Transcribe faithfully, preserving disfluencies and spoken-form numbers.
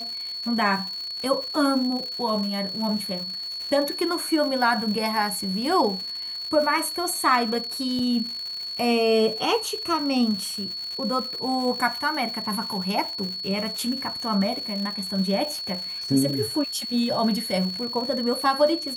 Não dá. Eu amo o Homem, o Homem de Ferro. Tanto que no filme lá do Guerra Civil, por mais que eu saiba que é, eticamente o, doutor, o Capitão América estava correto, era time Capitão América na questão de ética, eu sempre Sim. fui time Homem de Ferro, por conta do meu favoritismo